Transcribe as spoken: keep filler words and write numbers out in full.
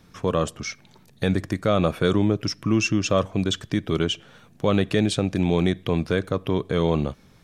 φοράς τους. Ενδεικτικά αναφέρουμε τους πλούσιους άρχοντες κτήτορες που ανεκαίνισαν την Μονή τον δέκατο αιώνα.